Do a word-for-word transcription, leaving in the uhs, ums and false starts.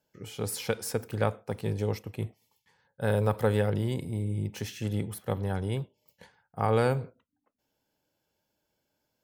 przez setki lat takie dzieło sztuki naprawiali i czyścili, usprawniali, ale